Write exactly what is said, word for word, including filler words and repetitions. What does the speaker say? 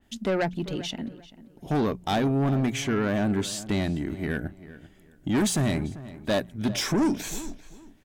their reputation. Hold up, I want to make sure I understand you here. You're saying that the truth